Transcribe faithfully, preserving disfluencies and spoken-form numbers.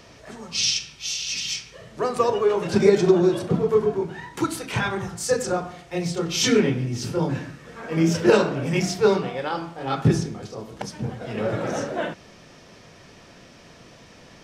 Everyone shh, shh, shh. Runs all the way over to the edge of the woods, boom, boom, boom, boom, boom, puts the camera down, sets it up, and he starts shooting, and he's filming. And he's filming, and he's filming, and I'm, and I'm pissing myself at this point, you know, because